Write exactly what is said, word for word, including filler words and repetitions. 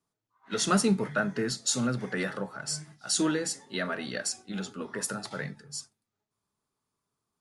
Los más importantes son las botellas rojas, azules y amarillas y los bloques transparentes.